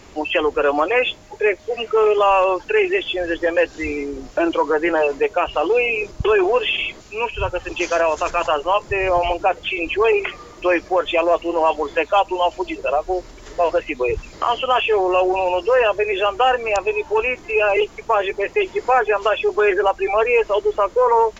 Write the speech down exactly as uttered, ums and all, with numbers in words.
un celul Cărămănești, precum că la treizeci cincizeci de metri într-o grădină de casa lui, doi urși, nu știu dacă sunt cei care au atacat azi noapte, au mâncat cinci oi, doi porci, i-a luat unul, a bursecat, unul a fugit, săracul, s-au găsit băieți. Am sunat și eu la unu unu doi, a venit jandarmii, a venit poliția, echipaje peste echipaje, am dat și eu băieți de la primărie, s-au dus acolo,